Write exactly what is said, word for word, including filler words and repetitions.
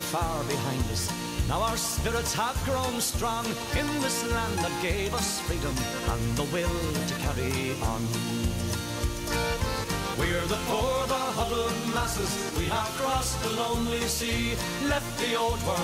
far behind us. Now our spirits have grown strong in this land that gave us freedom and the will to carry on. We're the poor, the huddled masses, we have crossed the lonely sea, left the old world